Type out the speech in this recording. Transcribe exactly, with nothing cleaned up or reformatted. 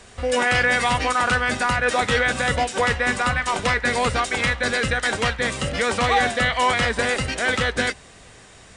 Mujeres, vamos a reventar, esto aquí vente con fuerte, dale más fuerte, goza mi gente, del se me suelte. Yo soy el T O S, el que te...